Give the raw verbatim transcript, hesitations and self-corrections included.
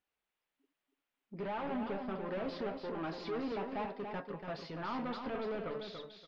Grau en què afavoreix la formació i la pràctica professional dels treballadors.